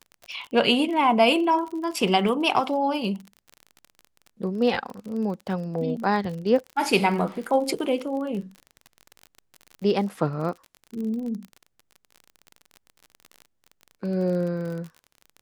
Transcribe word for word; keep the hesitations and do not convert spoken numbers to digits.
Gợi ý là đấy, nó nó chỉ là đố mẹo thôi. Đố mẹo, một thằng mù Ừ. ba thằng điếc Nó chỉ nằm ở cái câu chữ đấy thôi. đi ăn phở. Ừ. Ừ.